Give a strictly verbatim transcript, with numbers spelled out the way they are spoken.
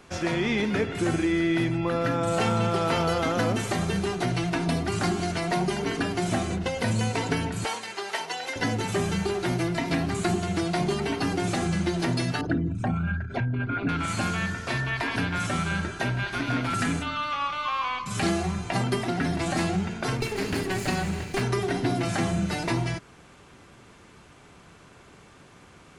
زين كريمة